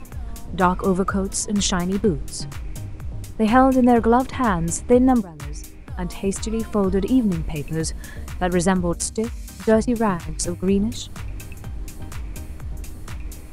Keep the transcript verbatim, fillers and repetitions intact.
dark overcoats and shiny boots. They held in their gloved hands thin umbrellas and hastily folded evening papers that resembled stiff, dirty rags of greenish,